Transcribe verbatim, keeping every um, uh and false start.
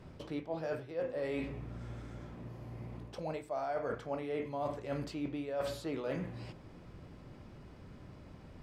People have hit a twenty-five or twenty-eight month M T B F ceiling.